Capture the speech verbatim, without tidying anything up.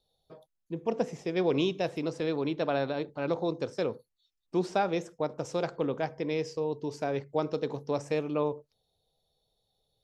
No importa si se ve bonita, si no se ve bonita para, la, para el ojo de un tercero. Tú sabes cuántas horas colocaste en eso, tú sabes cuánto te costó hacerlo.